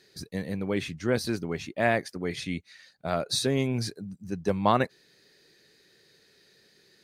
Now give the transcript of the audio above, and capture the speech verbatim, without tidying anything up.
in, in the way she dresses, the way she acts, the way she uh, sings, the demonic